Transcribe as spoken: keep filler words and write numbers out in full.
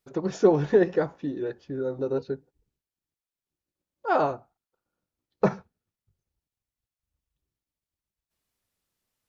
Tutto questo vorrei capire, ci sono andato a cercare. Ah!